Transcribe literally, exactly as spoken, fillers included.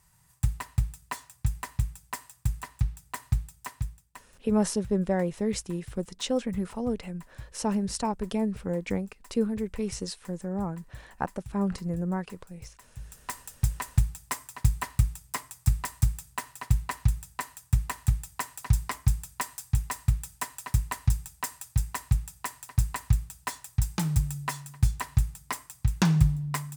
He must have been very thirsty, for the children who followed him saw him stop again for a drink two hundred paces further on, at the fountain in the marketplace.